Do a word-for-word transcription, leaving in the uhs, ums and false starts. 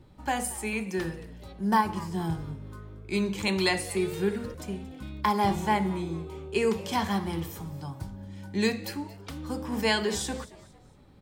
Passé de Magnum, une crème glacée veloutée à la vanille et au caramel fondant. Le tout recouvert de chocolat.